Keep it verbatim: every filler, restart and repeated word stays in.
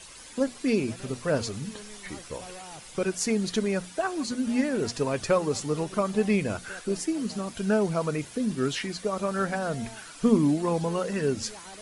Let be for the present, she thought, but it seems to me a thousand years till I tell this little contadina, who seems not to know how many fingers she's got on her hand, who Romola is.